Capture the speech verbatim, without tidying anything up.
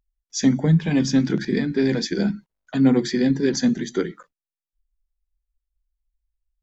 Se encuentra en el centro-occidente de la ciudad, al noroccidente del centro histórico.